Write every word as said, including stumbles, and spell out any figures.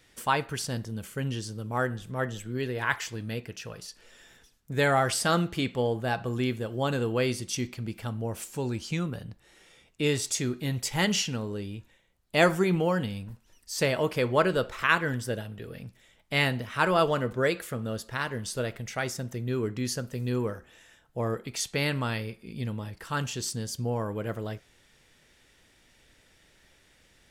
five percent in the fringes and the margins, margins really actually make a choice. There are some people that believe that one of the ways that you can become more fully human is to intentionally every morning say, okay, what are the patterns that I'm doing? And how do I want to break from those patterns so that I can try something new or do something new or or expand my, you know, my consciousness more or whatever like.